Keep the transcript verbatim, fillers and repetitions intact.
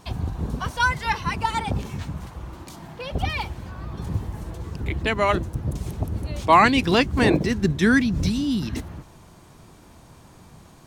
Sandra, I got it. Kick it. Kick the ball. Barney Glickman did the dirty deed.